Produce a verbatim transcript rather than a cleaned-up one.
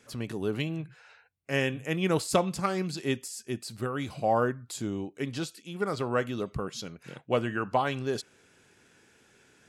to make a living. And, and, you know, sometimes it's, it's very hard to, and just even as a regular person, yeah. whether you're buying this,